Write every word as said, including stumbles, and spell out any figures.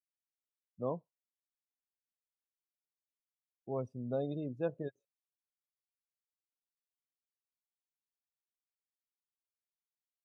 Non? Ouais, c'est une dinguerie. C'est-à-dire que